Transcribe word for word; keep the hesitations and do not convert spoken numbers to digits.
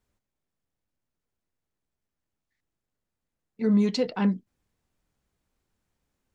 You're muted. I'm